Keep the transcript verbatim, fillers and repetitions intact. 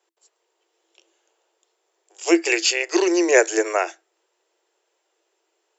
выключи игру немедленно